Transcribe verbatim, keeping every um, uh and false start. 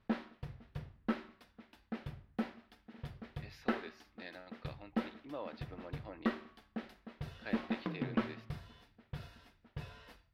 え、そうですね。なんか本当に今は自分も日本に帰ってきてるんです